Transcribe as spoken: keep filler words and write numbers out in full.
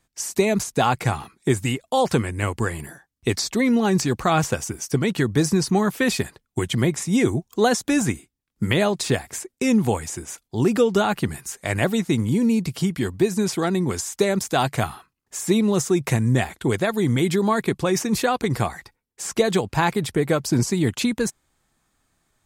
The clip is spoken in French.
Stamps dot com is the ultimate no-brainer. It streamlines your processes to make your business more efficient, which makes you less busy. Mail checks, invoices, legal documents, and everything you need to keep your business running with Stamps dot com. Seamlessly connect with every major marketplace and shopping cart. Schedule package pickups and see your cheapest